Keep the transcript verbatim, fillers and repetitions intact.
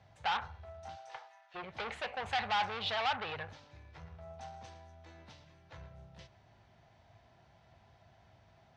tá? Ele tem que ser conservado em geladeira.